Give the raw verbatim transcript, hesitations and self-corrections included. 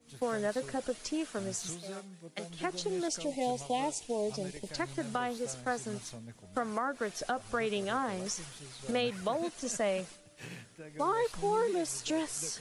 for another cup of tea for Missus Hale, and catching Mister Hale's last words and protected by his presence from Margaret's upbraiding eyes, made bold to say, "My poor mistress!"